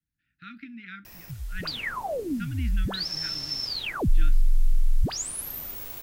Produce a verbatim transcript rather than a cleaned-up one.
How can the average... I don't know. Some of these numbers in housing just...